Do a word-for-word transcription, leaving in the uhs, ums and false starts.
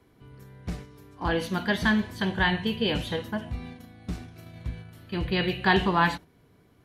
और इस मकर संक्रांति के अवसर पर, क्योंकि अभी कल्पवास